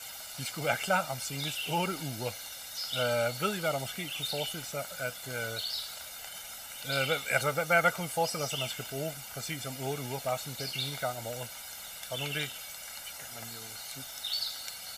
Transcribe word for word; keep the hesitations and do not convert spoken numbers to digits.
De skulle være klar om senest otte uger. Øh, ved I, hvad der måske kunne forestille sig, at... Øh, øh, hvad, altså, hvad, hvad, hvad kunne vi forestille os, at man skal bruge præcis om otte uger, bare sådan den ene gang om året? Har du nogen idé? Det kan man jo sige.